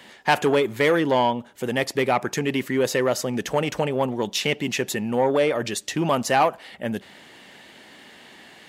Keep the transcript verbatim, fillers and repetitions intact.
have to wait very long for the next big opportunity for U S A Wrestling. The twenty twenty-one World Championships in Norway are just two months out, and the